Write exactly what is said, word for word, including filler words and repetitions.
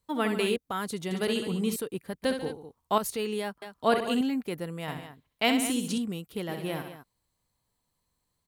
One day پانچ جنوری انیس سو اکہتر کو آسٹریلیا اور انگلینڈ کے درمیان ایم سی جی میں کھیلا گیا۔